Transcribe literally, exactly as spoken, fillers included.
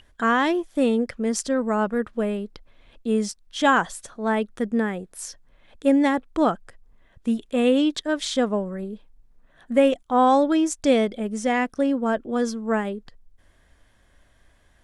I think Mister Robert Waite is just like the knights in that book, The Age of Chivalry. They always did exactly what was right.